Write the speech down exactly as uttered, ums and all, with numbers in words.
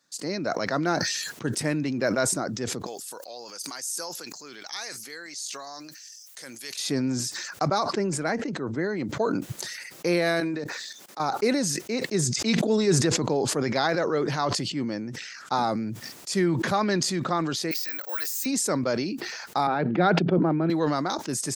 understand that. Like, I'm not pretending that that's not difficult for all of us, myself included. I have very strong convictions about things that I think are very important. And uh, it is it is equally as difficult for the guy that wrote How to Human um, to come into conversation or to see somebody. Uh, I've got to put my money where my mouth is to